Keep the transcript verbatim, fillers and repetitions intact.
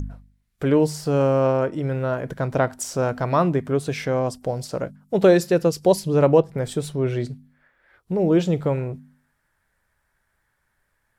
плюс э, именно это контракт с командой, плюс еще спонсоры. Ну, то есть это способ заработать на всю свою жизнь. Ну, лыжникам